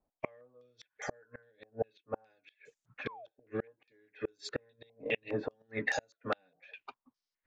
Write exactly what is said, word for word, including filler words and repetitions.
Arlo's partner in this match, Joseph Richards, was standing in his only Test match.